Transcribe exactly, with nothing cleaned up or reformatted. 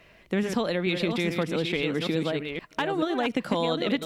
There was this whole interview she was doing with Sports Illustrated where she was like, I don't really like the cold. If it's